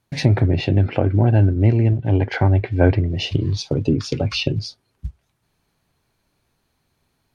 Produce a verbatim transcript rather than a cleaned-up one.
The Election Commission employed more than a million electronic voting machines for these elections.